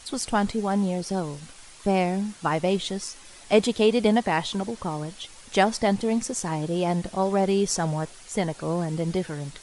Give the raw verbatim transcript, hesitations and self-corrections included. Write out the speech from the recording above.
was twenty-one years old, fair, vivacious, educated in a fashionable college, just entering society, and already somewhat cynical and indifferent.